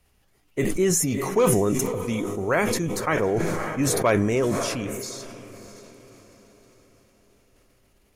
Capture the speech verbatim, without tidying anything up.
It is the equivalent of the Ratu title used by male chiefs.